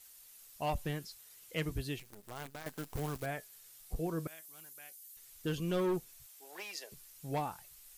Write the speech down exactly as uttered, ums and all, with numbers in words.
offense. Every position from linebacker, cornerback, quarterback, running back. There's no reason why